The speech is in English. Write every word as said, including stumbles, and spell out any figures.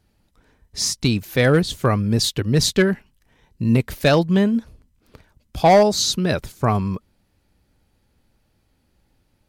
Steve Ferris from Mister Mister, Nick Feldman, Paul Smith from